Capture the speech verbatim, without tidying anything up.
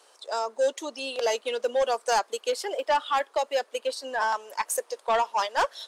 uh, go to the like you know the mode of the application. এটা hard copy application um, accepted করা হয় না,